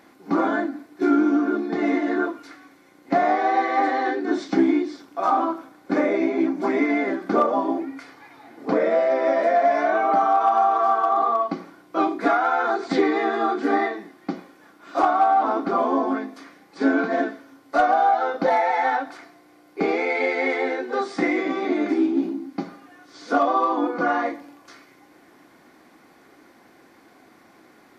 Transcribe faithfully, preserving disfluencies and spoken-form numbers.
Run through the middle, and the streets are paved with gold. Where all of God's children are going to live up there in the city so bright.